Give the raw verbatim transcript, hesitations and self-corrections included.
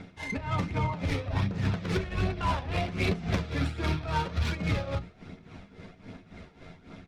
Now go ahead, feel my hate, consume my fear.